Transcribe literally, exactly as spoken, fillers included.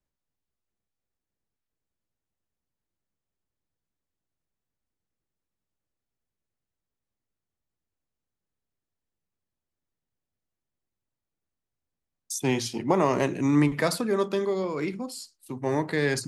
Sí, sí. Bueno, en, en mi caso yo no tengo hijos. Supongo que si